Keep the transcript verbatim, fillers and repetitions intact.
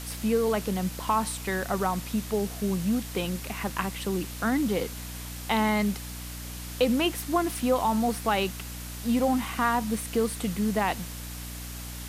feel like an imposter around people who you think have actually earned it. And it makes one feel almost like you don't have the skills to do that